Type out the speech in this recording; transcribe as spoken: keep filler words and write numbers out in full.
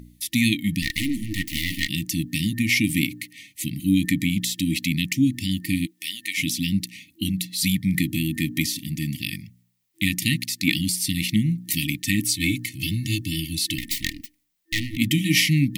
Der über hundert Jahre alte Bergische Weg vom Ruhrgebiet durch die Naturparke Bergisches Land und Siebengebirge bis an den Rhein. Er trägt die Auszeichnung Qualitätsweg Wanderbares Deutschland. Im idyllischen